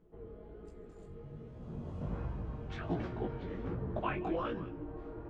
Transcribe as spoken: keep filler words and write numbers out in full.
成功，快滚！